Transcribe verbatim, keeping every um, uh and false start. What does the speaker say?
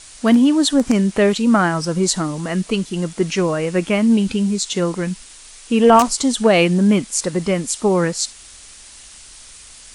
When he was within thirty miles of his home, and thinking of the joy of again meeting his children, he lost his way in the midst of a dense forest.